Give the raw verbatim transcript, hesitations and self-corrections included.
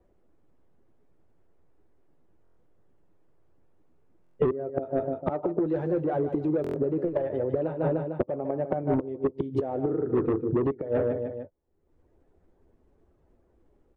Ya, aku kuliahnya di I T juga, jadi kan kayak ya udahlah lah lah apa namanya kan mengikuti jalur gitu. Jadi kayak